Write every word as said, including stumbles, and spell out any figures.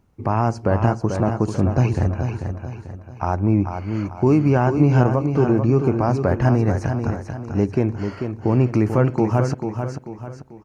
پاس بیٹھا کچھ نہ کچھ سنتا ہی رہتا ہے۔ آدمی کوئی بھی آدمی ہر وقت تو ریڈیو کے پاس بیٹھا نہیں رہ سکتا، لیکن کونی کلیفرڈ کو ہر